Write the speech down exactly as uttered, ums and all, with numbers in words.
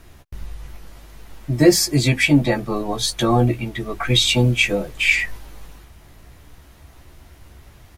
This Egyptian temple was turned into a Christian church.